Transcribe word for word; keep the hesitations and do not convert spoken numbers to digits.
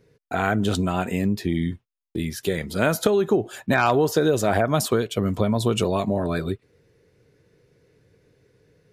I'm just not into these games. And that's totally cool. Now, I will say this. I have my Switch. I've been playing my Switch a lot more lately.